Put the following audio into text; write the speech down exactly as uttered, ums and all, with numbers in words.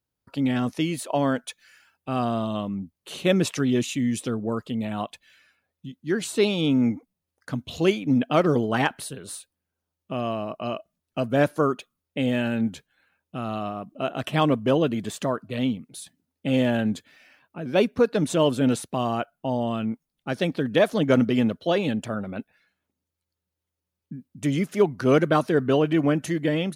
working out. These aren't um, chemistry issues they're working out. You're seeing complete and utter lapses uh, uh, of effort and uh, accountability to start games. And they put themselves in a spot on, I think they're definitely going to be in the play-in tournament. Do you feel good about their ability to win two games?